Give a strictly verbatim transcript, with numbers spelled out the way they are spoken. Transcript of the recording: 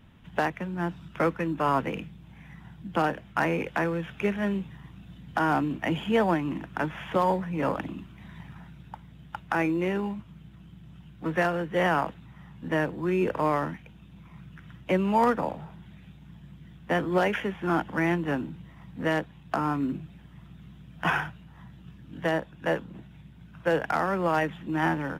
back in that broken body. But I, I was given um, a healing, a soul healing. I knew without a doubt that we are immortal, that life is not random, that um, that that that our lives matter,